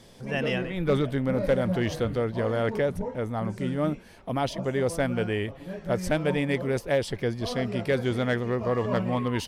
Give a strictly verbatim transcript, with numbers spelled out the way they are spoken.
zenélni. Mind az ötünkben a Teremtő Isten tartja a lelket, ez nálunk így van, a másik pedig a szenvedély. Tehát szenvedély nélkül ezt el se kezdje senki, kezdőzenekaroknak mondom is,